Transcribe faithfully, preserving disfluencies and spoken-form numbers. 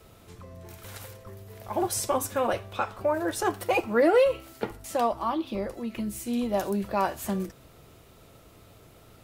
Almost smells kind of like popcorn or something. Really? So on here we can see that we've got some